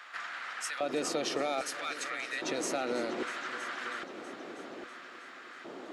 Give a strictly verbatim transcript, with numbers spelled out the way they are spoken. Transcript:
Se va desfășura spațiul necesar